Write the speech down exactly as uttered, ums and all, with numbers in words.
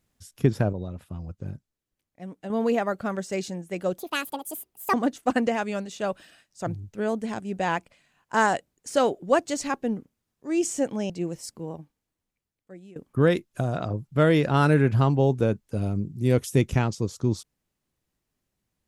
Kids have a lot of fun with that. And and when we have our conversations, they go too fast, and it's just so much fun to have you on the show. So I'm mm-hmm. thrilled to have you back. Uh, so what just happened recently to do with school for you? Great. Uh, very honored and humbled that um, New York State Council of Schools